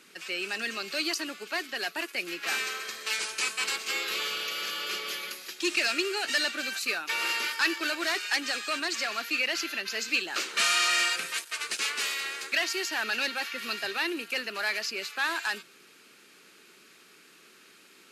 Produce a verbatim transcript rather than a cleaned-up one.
I Manuel Montoya s'han ocupat de la part tècnica. Quique Domingo, de la producció. Han col·laborat Àngel Comas, Jaume Figueras i Francesc Vila. Gràcies a Manuel Vázquez Montalbán, Miquel de Moragas i Espà,